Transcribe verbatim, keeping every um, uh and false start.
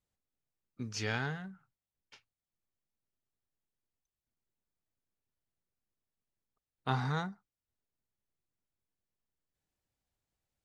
Ya. Ajá.